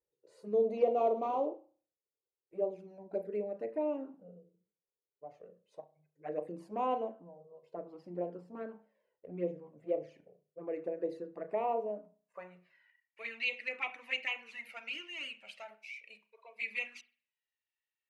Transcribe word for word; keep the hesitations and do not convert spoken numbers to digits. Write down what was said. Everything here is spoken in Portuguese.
se num dia normal eles nunca viriam até cá, só mais ao fim de semana, não, não estávamos assim durante a semana, mesmo viemos, o meu marido também veio cedo para casa, foi, foi um dia que deu para aproveitarmos em família e para estarmos e para convivermos